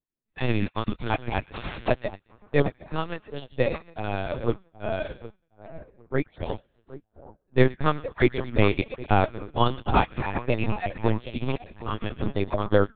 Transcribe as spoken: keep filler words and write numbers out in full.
And on the comment that uh, uh, Rachel, there's a comment that Rachel made uh, on the podcast, and when she made a comment that they want their